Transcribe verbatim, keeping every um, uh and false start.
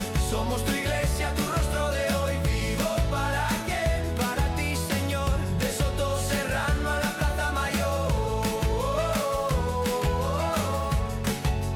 Somos tu iglesia, tu rostro de hoy. Vivo para quién, para ti, Señor. De Soto Serrano a la Plaza Mayor.